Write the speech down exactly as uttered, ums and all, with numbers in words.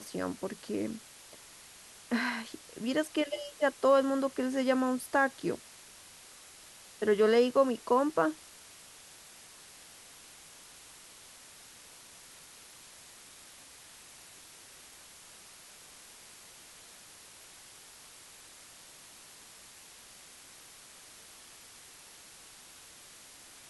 porque, ay, vieras que le dice a todo el mundo que él se llama Eustaquio, pero yo le digo mi compa.